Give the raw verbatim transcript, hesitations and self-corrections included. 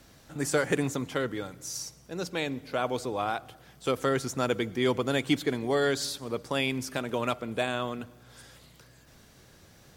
and they start hitting some turbulence. And this man travels a lot, so at first it's not a big deal, but then it keeps getting worse, where the plane's kind of going up and down.